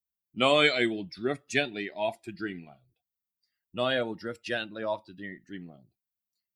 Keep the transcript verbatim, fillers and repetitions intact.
Now I will drift gently off to dreamland. Now I will drift gently off to dreamland.